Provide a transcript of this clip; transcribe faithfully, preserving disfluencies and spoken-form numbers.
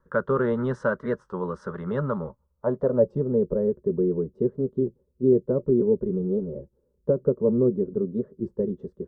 которое не соответствовало современному, альтернативные проекты боевой техники и этапы его применения, так как во многих других исторических